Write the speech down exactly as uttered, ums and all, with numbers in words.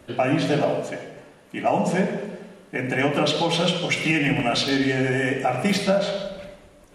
el país de la ONCE. Y la ONCE, entre otras cosas, pues tiene una serie de artistas